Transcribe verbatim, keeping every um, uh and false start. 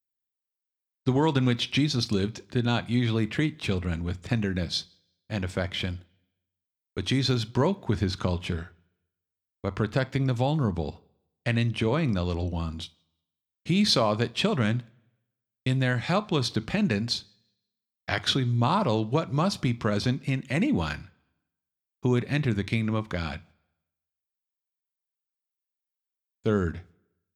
The world in which Jesus lived did not usually treat children with tenderness and affection. But Jesus broke with his culture by protecting the vulnerable and enjoying the little ones. He saw that children, in their helpless dependence, actually model what must be present in anyone who would enter the kingdom of God. Third,